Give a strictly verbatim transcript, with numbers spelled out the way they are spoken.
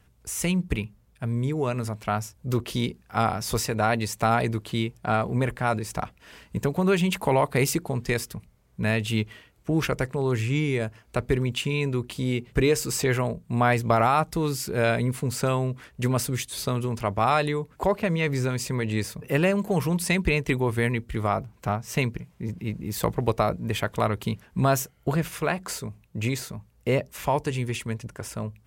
sempre há mil anos atrás do que a sociedade está e do que a, o mercado está. Então, quando a gente coloca esse contexto, né, de, puxa, a tecnologia está permitindo que preços sejam mais baratos uh, em função de uma substituição de um trabalho, qual que é a minha visão em cima disso? Ela é um conjunto sempre entre governo e privado, tá? Sempre. E, e, e só para botar, deixar claro aqui. Mas o reflexo disso é falta de investimento em educação,